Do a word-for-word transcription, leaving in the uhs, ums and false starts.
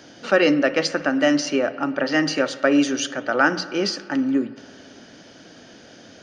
Un referent d'aquesta tendència amb presència als Països Catalans és en Llull.